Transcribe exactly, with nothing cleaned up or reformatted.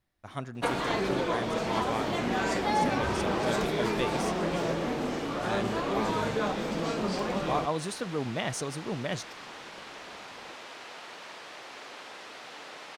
one hundred fifty kilograms at my height and obese. And um, I, I was just a real mess. I was a real mess.